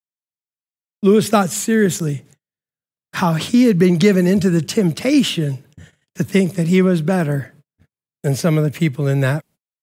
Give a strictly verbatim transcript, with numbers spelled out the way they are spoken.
Lewis thought seriously how he had been given into the temptation to think that he was better than some of the people in that